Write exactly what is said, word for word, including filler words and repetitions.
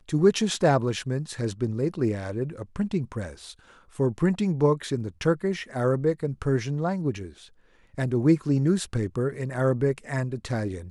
to which establishments has been lately added a printing press for printing books in the Turkish, Arabic, and Persian languages, and a weekly newspaper in Arabic and Italian.